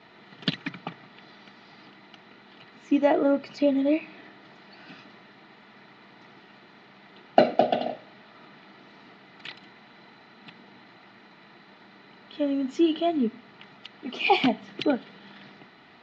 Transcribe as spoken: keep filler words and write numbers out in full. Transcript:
See that little container there? Can't even see, can you? You can't. Look.